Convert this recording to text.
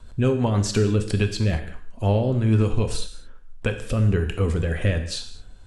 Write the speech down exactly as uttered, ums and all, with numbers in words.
No monster lifted its neck. All knew the hoofs that thundered over their heads.